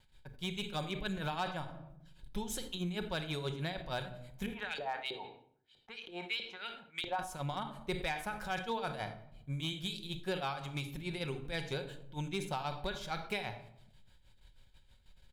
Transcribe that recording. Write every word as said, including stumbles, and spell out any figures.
कीती कमी पर नाराज हां। तुस इन्हें परियोजनाएं पर त्रिड़ा लै दे हो ते एह्दे च मेरा समां ते पैसा खर्च होआ दा है। मिगी इक राज मिस्त्री दे रूपै च तुं'दी साख पर शक है।